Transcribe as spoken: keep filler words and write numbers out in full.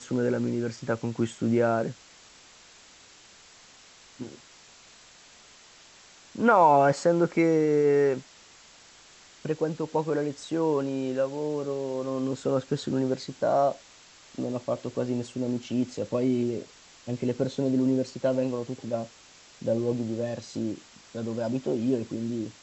nessuno della mia università con cui studiare. No, essendo che frequento poco le lezioni, lavoro, non, non sono spesso in università, non ho fatto quasi nessuna amicizia. Poi anche le persone dell'università vengono tutte da, da luoghi diversi da dove abito io e quindi